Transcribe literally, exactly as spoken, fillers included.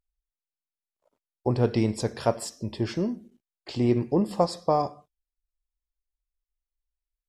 Unter den zerkratzten Tischen kleben unfassbar